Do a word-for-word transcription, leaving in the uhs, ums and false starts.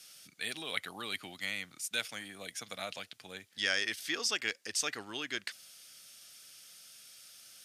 it looked like a really cool game. It's definitely like something I'd like to play. Yeah, it feels like a it's like a really good